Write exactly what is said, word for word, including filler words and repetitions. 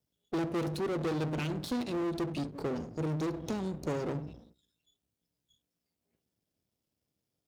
L'apertura delle branchie è molto piccola, ridotta a un poro.